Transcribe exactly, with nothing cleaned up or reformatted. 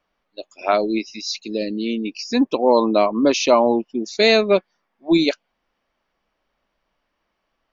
Neqhawi tiseklanin ggtent ɣur-neɣ, maca ur tufiḍ wi yeqqnen.